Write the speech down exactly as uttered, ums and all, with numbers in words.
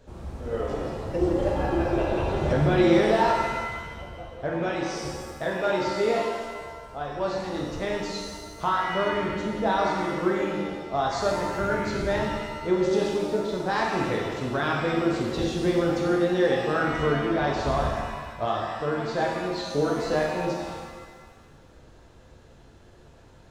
Everybody hear that? Everybody, everybody see it? Uh, it wasn't an intense, hot, burning, two thousand degree uh, sudden occurrence event. It was just we took some packing paper, some brown paper, some tissue paper, and threw it in there. It burned for, you guys saw it, uh, thirty seconds, forty seconds.